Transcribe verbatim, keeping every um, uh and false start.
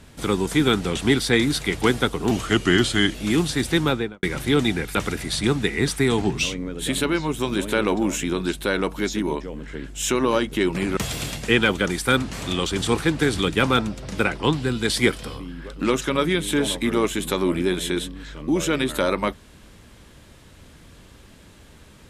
Introducido en dos mil seis, que cuenta con un G P S y un sistema de navegación inercial. La precisión de este obús. Si sabemos dónde está el obús y dónde está el objetivo, solo hay que unirlo. En Afganistán, los insurgentes lo llaman Dragón del Desierto. Los canadienses y los estadounidenses usan esta arma